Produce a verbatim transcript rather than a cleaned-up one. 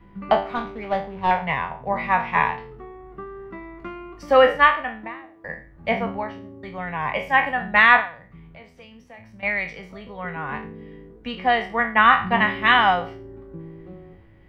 a country like we have now or have had. So it's not going to matter if abortion is legal or not. It's not going to matter if same-sex marriage is legal or not, because we're not going to have